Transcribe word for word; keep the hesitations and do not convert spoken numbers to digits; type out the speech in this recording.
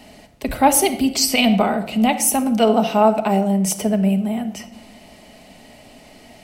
The Crescent Beach Sandbar connects some of the Le Havre Islands to the mainland.